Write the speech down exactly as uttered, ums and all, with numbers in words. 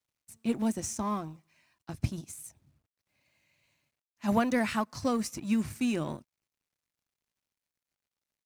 It was a song of peace. I wonder how close you feel